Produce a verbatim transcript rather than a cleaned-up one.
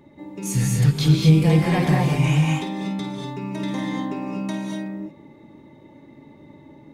ずっと聞いていたいくらいだね。